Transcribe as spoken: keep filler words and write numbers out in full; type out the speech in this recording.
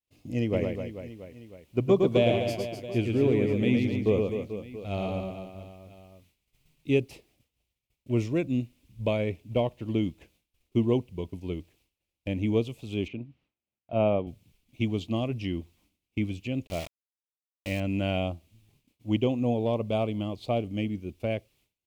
Anyway, anyway, the book of Acts is really an amazing book. Uh, it was written by Doctor Luke, who wrote the book of Luke, and he was a physician. Uh, he was not a Jew. He was Gentile. And uh, we don't know a lot about him outside of maybe the fact